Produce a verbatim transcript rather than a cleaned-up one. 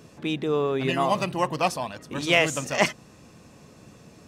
Happy to, you I mean, know. We want them to work with us on it versus yes. do it themselves.